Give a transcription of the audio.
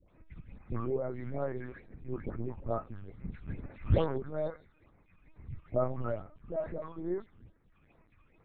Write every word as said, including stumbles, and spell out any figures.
You are united with this document. So that, somewhere, that don't live.